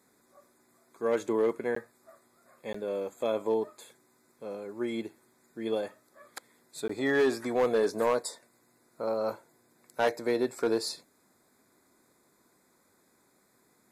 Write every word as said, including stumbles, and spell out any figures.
garage door opener, and a five volt uh, reed relay. So here is the one that is not uh, activated for this